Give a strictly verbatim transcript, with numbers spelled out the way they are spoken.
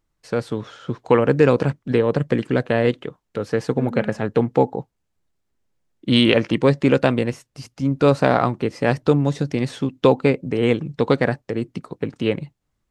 O sea, sus, sus colores de, la otras, de otras películas que ha hecho. Entonces eso como que Ujú. resalta un poco. Y el tipo de estilo también es distinto, o sea, aunque sea stop motion, tiene su toque de él, un toque característico que él tiene.